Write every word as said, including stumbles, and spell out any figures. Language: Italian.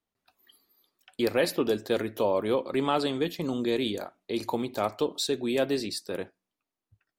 Il resto del territorio rimase invece in Ungheria e il comitato seguì ad esistere.